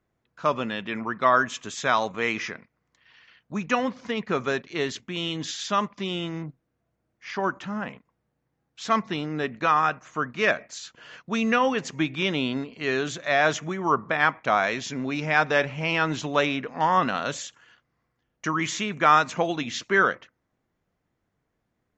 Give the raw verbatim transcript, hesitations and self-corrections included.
covenant in regards to salvation. We don't think of it as being something short time, something that God forgets. We know its beginning is as we were baptized and we had that hands laid on us to receive God's Holy Spirit.